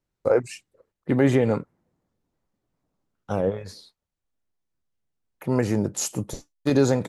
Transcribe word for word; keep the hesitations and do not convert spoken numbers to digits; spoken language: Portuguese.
Sabes? Que imagina, ah, é isso. Que imagina, se tu tiras em